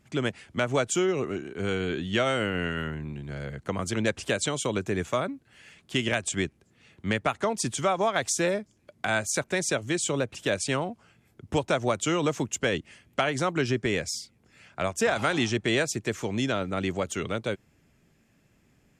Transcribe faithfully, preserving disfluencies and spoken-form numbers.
Là, mais ma voiture, il euh, y a un, une, comment dire, une application sur le téléphone qui est gratuite. Mais par contre, si tu veux avoir accès à certains services sur l'application pour ta voiture, là, il faut que tu payes. Par exemple, le G P S. Alors, tu sais, avant, les G P S étaient fournis dans, dans les voitures. Hein?